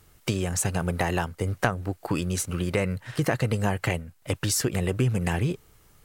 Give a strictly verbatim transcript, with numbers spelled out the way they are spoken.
yang sangat mendalam tentang buku ini sendiri, dan kita akan dengarkan episod yang lebih menarik